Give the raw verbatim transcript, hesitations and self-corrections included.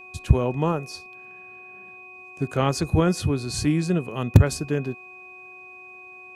twelve months. The consequence was a season of unprecedented